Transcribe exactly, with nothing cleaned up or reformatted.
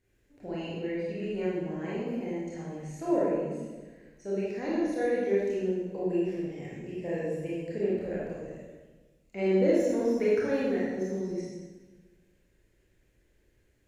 point where he began lying and telling stories. So they kind of started drifting away from him because they couldn't put up with it. And this most they claim that this mostly